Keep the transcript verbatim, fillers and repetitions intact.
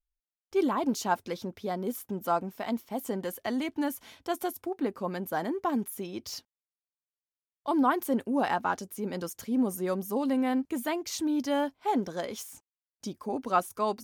Die leidenschaftlichen Pianisten sorgen für ein fesselndes Erlebnis, das das Publikum in seinen Bann zieht. Um neunzehn Uhr erwartet sie im Industriemuseum Solingen Gesenkschmiede Hendrichs. Die Cobra Scope